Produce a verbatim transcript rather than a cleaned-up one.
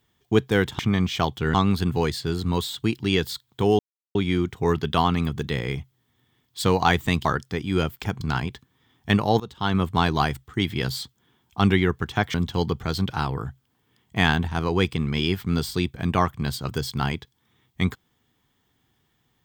With their touch and shelter, tongues and voices most sweetly extol you toward the dawning of the day. So I thank you, that you have kept night, and all the time of my life previous, under your protection until the present hour, and have awakened me from the sleep and darkness of this night, and